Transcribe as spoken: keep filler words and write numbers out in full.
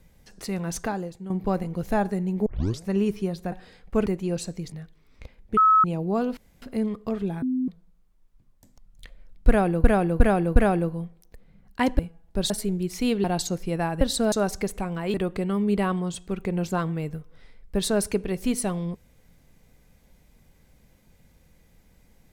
sen as cales non poden gozar de ningunhas delicias da por de diosa Disney. Virginia Woolf en Orlando. Prólogo, prólogo, prólogo, prólogo. Hai persoas invisibles para a sociedade, persoas que están aí pero que non miramos porque nos dan medo, persoas que precisan un